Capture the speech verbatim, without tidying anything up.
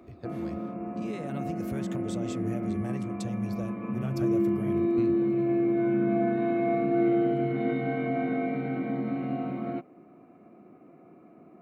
haven't we? Yeah, and I think the first conversation we have as a management team is that we don't take that for granted. Mm.